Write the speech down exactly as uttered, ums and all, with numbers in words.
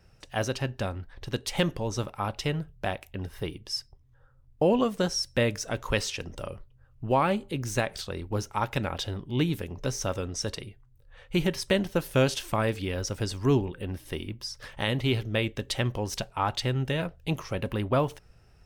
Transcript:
as it had done to the temples of Aten back in Thebes. All of this begs a question though. Why exactly was Akhenaten leaving the southern city? He had spent the first five years of his rule in Thebes, and he had made the temples to Aten there incredibly wealthy.